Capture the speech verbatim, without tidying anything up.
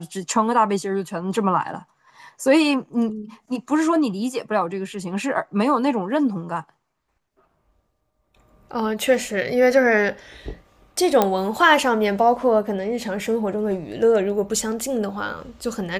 只撑个大背心就全这么来了。所以你你不是说你理解不了这个事情，是没有那种认同感。嗯，确实，因为就是这种文化上面，包括可能日常生活中的娱乐，如果不相近的话，就很难